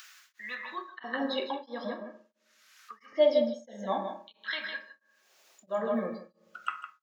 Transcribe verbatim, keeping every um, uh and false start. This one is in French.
Le groupe a vendu environ aux États-Unis seulement et très peu dans le monde.